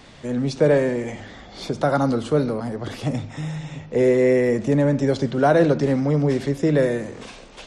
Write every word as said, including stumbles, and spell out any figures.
El míster eh, se está ganando el sueldo, eh, porque eh, tiene veintidós titulares, lo tiene muy muy difícil. Eh,